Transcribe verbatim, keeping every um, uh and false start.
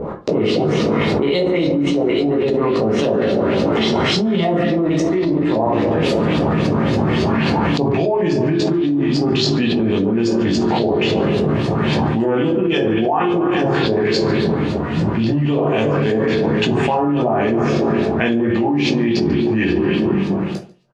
is the innate use of the individual consent. We have to extremely talk. The point is literally is not speaking in the mysteries of court. We are looking at one aspect, legal aspect, to finalize and negotiate the deal.